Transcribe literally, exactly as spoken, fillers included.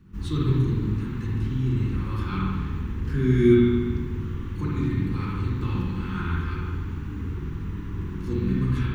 ส่วนตัวผมทำเต็มที่แล้วครับคือคนอื่นกว่าที่ตอบมาครับผมไม่บังคับ